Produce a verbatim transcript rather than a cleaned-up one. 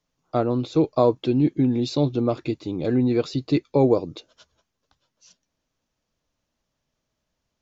Alonso a obtenu une licence de marketing à l'université Howard.